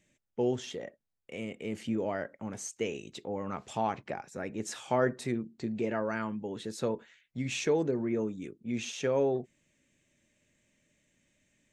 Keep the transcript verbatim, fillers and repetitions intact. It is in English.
bullshit if you are on a stage or on a podcast. Like, it's hard to to get around bullshit. So you show the real you. You show